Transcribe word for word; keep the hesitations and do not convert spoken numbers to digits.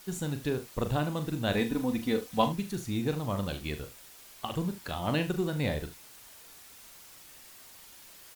Senate പ്രധാനമന്ത്രി നരേന്ദ്രമോദിക്ക് വമ്പിച്ച സ്വീകരണമാണ് നൽകിയത്. അതൊന്ന് കാണേണ്ടത് തന്നെയായിരുന്നു.